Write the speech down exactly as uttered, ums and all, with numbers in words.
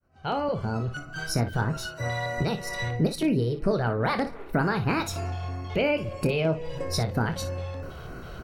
"Oh, hum," said Fox. Next, Mister Yi pulled a rabbit from a hat. "Big deal," said Fox.